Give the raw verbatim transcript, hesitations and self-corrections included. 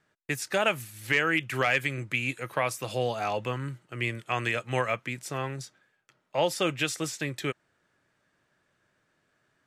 it's got a very driving beat across the whole album. I mean, on the more upbeat songs. Also, just listening to it